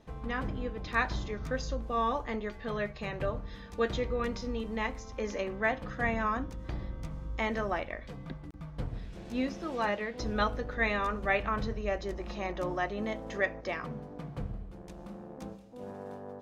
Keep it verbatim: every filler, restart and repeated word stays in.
Now that you've attached your crystal ball and your pillar candle, what you're going to need next is a red crayon and a lighter. Use the lighter to melt the crayon right onto the edge of the candle, letting it drip down.